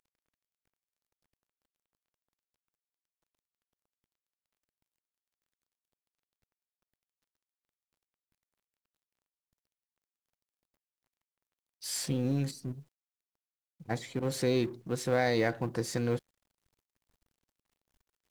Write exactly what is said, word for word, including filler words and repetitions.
Sim, sim. Acho que você, você vai acontecer no.